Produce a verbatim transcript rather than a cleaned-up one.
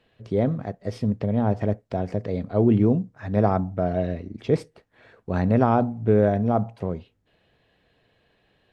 ايام هتقسم التمارين على ثلاث على ثلاث ايام. اول يوم هنلعب آه، الشيست، وهنلعب آه، هنلعب تراي.